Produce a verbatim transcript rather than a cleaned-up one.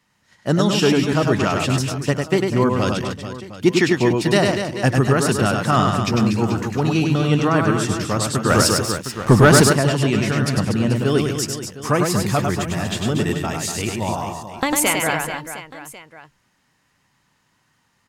And they'll show you coverage options that fit your budget. Get your quote today at Progressive dot com to join the over twenty-eight million drivers who trust Progressive. Progressive Casualty Insurance Company and Affiliates. Price and coverage match limited by state law. I'm Sandra. I'm Sandra.